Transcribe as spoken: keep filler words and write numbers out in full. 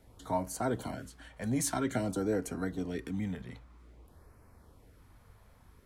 called cytokines. And these cytokines are there to regulate immunity.